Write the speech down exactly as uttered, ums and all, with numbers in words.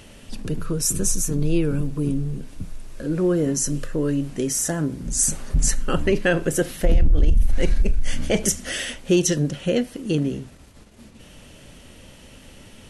because this is an era when lawyers employed their sons, so you know, it was a family thing, and he didn't have any.